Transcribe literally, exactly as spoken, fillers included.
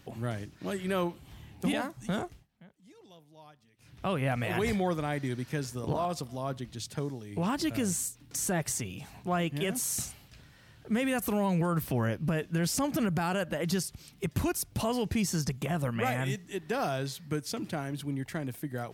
Right. Well, you know, the yeah. Whole, huh? You love logic. Oh, yeah, man. Way more than I do because the laws of logic just totally... Logic uh, is sexy. Like, yeah? it's... Maybe that's the wrong word for it, but there's something about it that it just... It puts puzzle pieces together, man. Right, it, it does, but sometimes when you're trying to figure out